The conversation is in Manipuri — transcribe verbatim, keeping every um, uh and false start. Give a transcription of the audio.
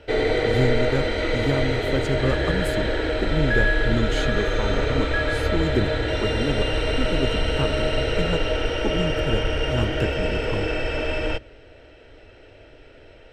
ꯌꯦꯡꯕꯗ ꯌꯥꯝꯅ ꯐꯖꯕ ꯑꯃꯁꯨꯡ ꯄꯨꯛꯅꯤꯡꯗ ꯅꯨꯡꯁꯤꯕ ꯐꯥꯎꯕ ꯑꯃ ꯁꯣꯏꯗꯅ ꯑꯣꯏꯍꯟꯅꯕ ꯍꯣꯠꯅꯕꯒꯤ ꯃꯇꯥꯡꯗ ꯑꯩꯍꯥꯛ ꯄꯨꯛꯅꯤꯡ ꯈꯔ ꯂꯥꯡꯇꯛꯅꯕ ꯐꯥꯎꯏ꯫